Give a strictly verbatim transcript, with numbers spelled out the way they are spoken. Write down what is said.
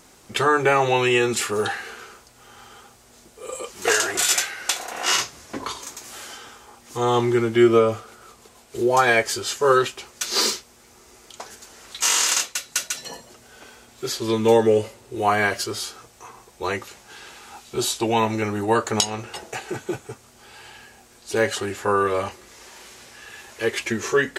turn down one of the ends for uh, bearings. I'm going to do the Y-axis first. This is a normal Y-axis length. This is the one I'm going to be working on. It's actually for uh, X two Freak.